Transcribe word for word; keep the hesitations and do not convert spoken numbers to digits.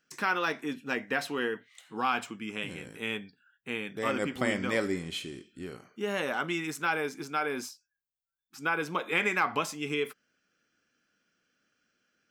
kind of like it's like that's where Raj would be hanging, yeah. and and they other people playing Nelly and shit. Yeah, yeah. I mean, it's not as it's not as it's not as much, and they're not busting your head.